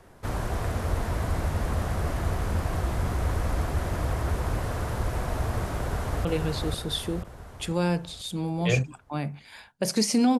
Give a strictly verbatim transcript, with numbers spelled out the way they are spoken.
Sur les réseaux sociaux. Tu vois, à ce moment, je... Yeah. Ouais. Parce que sinon,